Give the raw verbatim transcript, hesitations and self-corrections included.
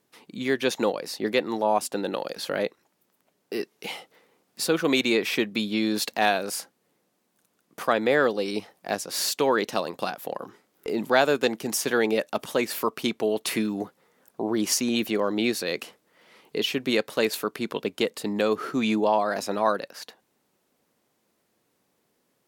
you're just noise. You're getting lost in the noise, right? It, social media should be used as primarily as a storytelling platform, rather than considering it a place for people to receive your music. It should be a place for people to get to know who you are as an artist.